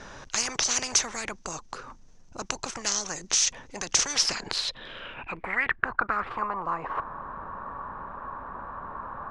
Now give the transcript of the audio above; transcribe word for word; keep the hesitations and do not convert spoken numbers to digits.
I am planning to write a book, a book of knowledge, in the true sense, a great book about human life.